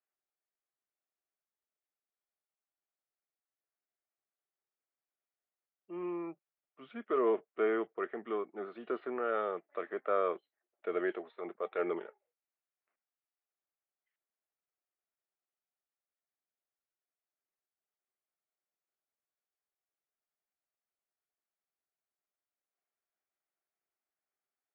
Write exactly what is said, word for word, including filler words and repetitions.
Mm, pues sí, pero te digo, por ejemplo, necesitas una tarjeta de débito justamente para tener nómina.